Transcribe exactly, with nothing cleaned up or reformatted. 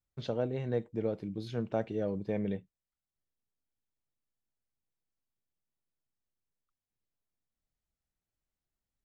شغال ايه هناك دلوقتي؟ البوزيشن بتاعك ايه او بتعمل ايه؟